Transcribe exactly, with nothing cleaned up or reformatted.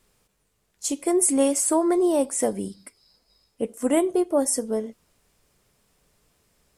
Chickens lay so many eggs a week, it wouldn't be possible.